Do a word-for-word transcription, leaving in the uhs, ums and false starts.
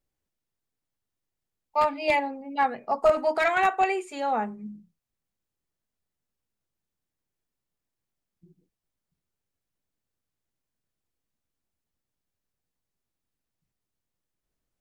Corrieron de una vez. O co- buscaron a la policía o algo.